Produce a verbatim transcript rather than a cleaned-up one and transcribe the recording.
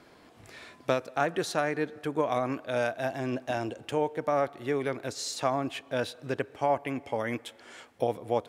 But I've decided to go on uh, and, and talk about Julian Assange as the departing point of what